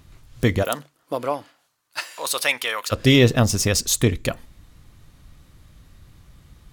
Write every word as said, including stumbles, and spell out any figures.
bygga den. Vad bra. Och så tänker jag också att det är N C C:s styrka.